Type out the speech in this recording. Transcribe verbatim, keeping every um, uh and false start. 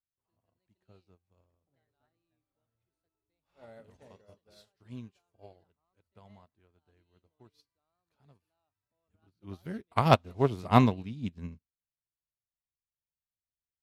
uh, because of uh, All right, we can't go up there. A strange fall at, at Belmont the other day where the horse kind of it was, it was very odd. The horse was on the lead and